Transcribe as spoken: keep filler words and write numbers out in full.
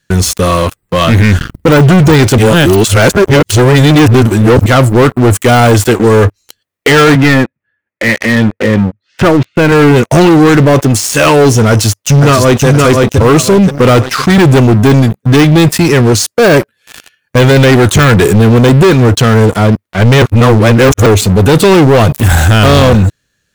and stuff. But mm-hmm. but I do think it's about yeah. rules. I've worked with guys that were arrogant and and, and self-centered and only worried about themselves, and I just do I not just like that type like of person. Like but I treated them with dignity and respect, and then they returned it. And then when they didn't return it, I I may have known that person, but that's only one. um,